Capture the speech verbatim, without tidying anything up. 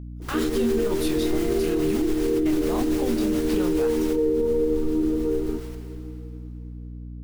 achttjin nultjes van een triljoen en dan komt een kilowatt.